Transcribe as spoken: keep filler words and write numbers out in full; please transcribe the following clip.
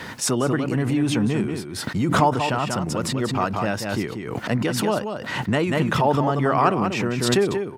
Celebrity, Celebrity interviews, interviews or news. news. You, you call the shots on what's in your podcast queue. And guess, and guess what? what? Now you now can you call them on your auto insurance too.